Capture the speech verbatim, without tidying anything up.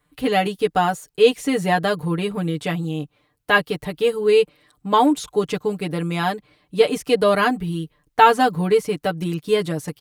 کھلاڑی کے پاس ایک سے زیادہ گھوڑے ہونے چاہئیں تاکہ تھکے ہوئے ماؤنٹس کو چکوں کے درمیان یا اس کے دوران بھی تازہ گھوڑے سے تبدیل کیا جا سکے۔